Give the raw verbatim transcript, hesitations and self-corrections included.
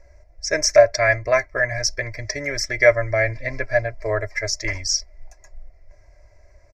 Since that time, Blackburn has been continuously governed by an independent Board of Trustees.